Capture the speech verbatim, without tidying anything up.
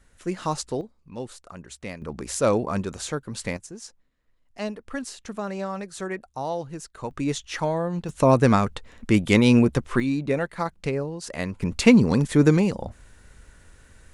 hostile, most understandably so under the circumstances, and Prince Trevannion exerted all his copious charm to thaw them out, beginning with the pre-dinner cocktails and continuing through the meal.